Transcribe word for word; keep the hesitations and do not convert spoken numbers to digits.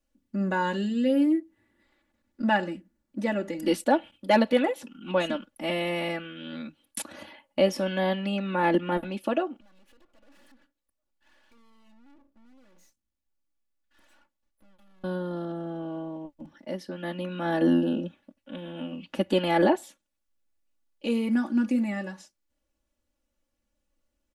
Vale, vale, ya lo tengo. ¿Listo? ¿Ya lo tienes? Sí. Bueno, em, es un animal mamífero. Ah, es un animal mm, que tiene alas. Eh, no, no tiene alas.